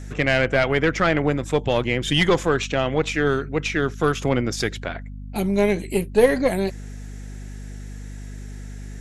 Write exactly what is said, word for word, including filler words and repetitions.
looking at it that way. They're trying to win the football game. So you go first, John. What's your what's your first one in the six pack? I'm gonna if they're gonna